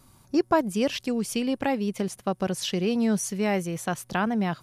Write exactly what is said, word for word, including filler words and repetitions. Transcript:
и поддержки усилий правительства по расширению связей со странами,